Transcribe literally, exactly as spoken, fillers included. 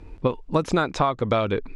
But let's not talk about it.